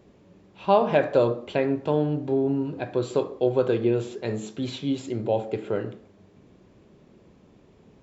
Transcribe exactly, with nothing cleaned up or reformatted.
how have the plankton bloom episode over the years and species involved different